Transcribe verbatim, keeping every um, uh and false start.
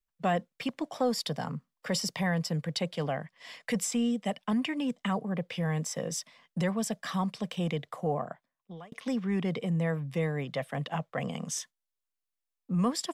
But people close to them, Chris's parents in particular, could see that underneath outward appearances, there was a complicated core, likely rooted in their very different upbringings. Most of